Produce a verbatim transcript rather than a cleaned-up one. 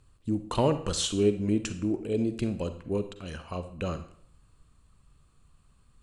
You can't persuade me to do anything but what I have done.